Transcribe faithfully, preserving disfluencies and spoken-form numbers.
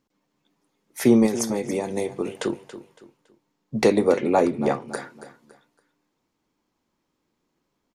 Females may be unable to deliver live young.